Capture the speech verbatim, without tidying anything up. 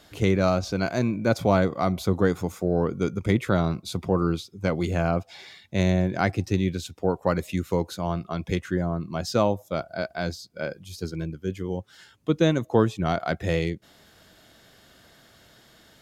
K D O S. And, and that's why I'm so grateful for the, the Patreon supporters that we have. And I continue to support quite a few folks on, on Patreon myself uh, as uh, just as an individual. But then, of course, you know, I, I pay